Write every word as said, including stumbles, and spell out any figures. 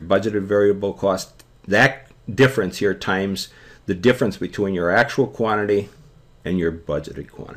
budgeted variable cost, that difference here times the difference between your actual quantity and your budgeted quantity.